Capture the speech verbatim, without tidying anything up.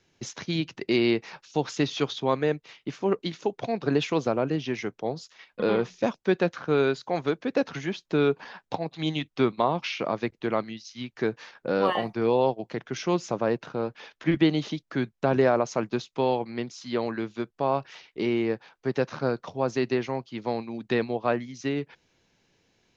strict et forcé sur soi-même. Il faut, il faut prendre les choses à la légère, je pense. Euh, Mhm. faire peut-être euh, ce qu'on veut, peut-être juste euh, trente minutes de marche avec de la musique euh, en Ouais. dehors ou quelque chose. Ça va être euh, plus bénéfique que d'aller à la salle de sport, même si on ne le veut pas, et euh, peut-être euh, croiser des gens qui vont nous démoraliser.